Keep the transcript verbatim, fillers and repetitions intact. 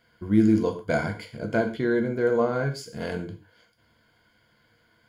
really look back at that period in their lives and